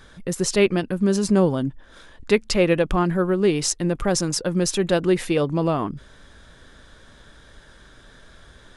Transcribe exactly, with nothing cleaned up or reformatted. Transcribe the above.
is the statement of Missus Nolan, dictated upon her release in the presence of Mister Dudley Field Malone.